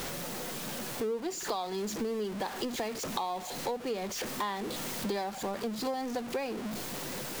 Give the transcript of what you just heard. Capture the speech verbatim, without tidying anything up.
Rubis colonies mimic the effects of opiates and therefore influence the brain.